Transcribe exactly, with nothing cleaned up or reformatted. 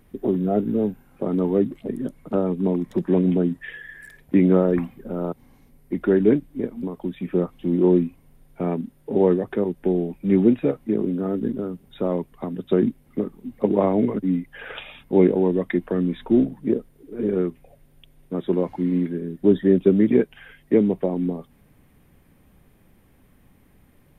o ngana whanawai uh, mau tuplang mai i ngai uh, i Greyland, ia, ma kusi whaaktu i oi um, o ai raka o po New Windsor, ia, i ngāne uh, sa hamatai awaonga i oi o ai raka primary school, ia, ia, nga solo aku i le Wesley Intermediate, ia, ma wha ma